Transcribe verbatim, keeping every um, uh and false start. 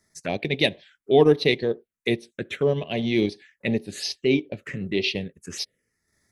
stuck. And again, order taker, it's a term I use, and it's a state of condition. It's a